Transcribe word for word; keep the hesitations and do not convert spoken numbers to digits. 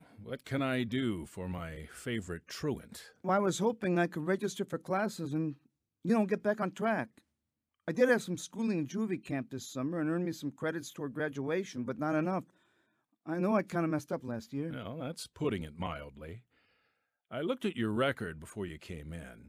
what can I do for my favorite truant? Well, I was hoping I could register for classes and, you know, get back on track. I did have some schooling in juvie camp this summer and earned me some credits toward graduation, but not enough. I know I kind of messed up last year. Well, that's putting it mildly. I looked at your record before you came in.